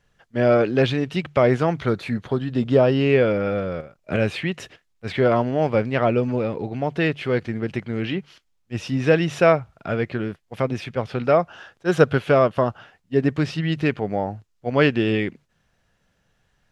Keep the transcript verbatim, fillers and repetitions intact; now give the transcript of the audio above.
Mais euh, la génétique, par exemple, tu produis des guerriers euh, à la suite, parce qu'à un moment, on va venir à l'homme au- augmenté, tu vois, avec les nouvelles technologies. Mais s'ils allient ça avec le, pour faire des super soldats, tu sais, ça peut faire. Enfin, il y a des possibilités pour moi, hein. Pour moi, il y a des.